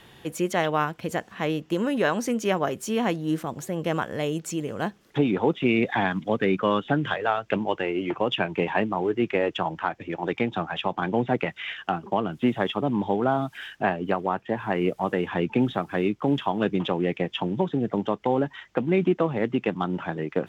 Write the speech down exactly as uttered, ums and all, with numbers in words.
例子就係話，其實係點樣樣先至係為之係預防性嘅物理治療咧？譬如好似誒、嗯、我哋個身體啦，咁我哋如果長期喺某一啲嘅狀態，譬如我哋經常係坐辦公室嘅，啊可能姿勢坐得唔好啦，誒、呃、又或者係我哋係經常喺工廠裏邊做嘢嘅，重複性嘅動作多咧，咁呢啲都係一啲嘅問題嚟嘅。